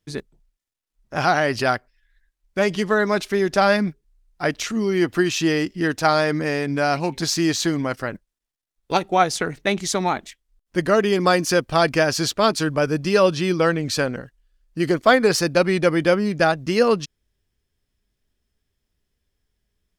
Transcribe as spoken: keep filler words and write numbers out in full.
Is it? All right, Jack. Thank you very much for your time. I truly appreciate your time and uh, hope to see you soon, my friend. Likewise, sir. Thank you so much. The Guardian Mindset Podcast is sponsored by the D L G Learning Center. You can find us at w w w dot d l g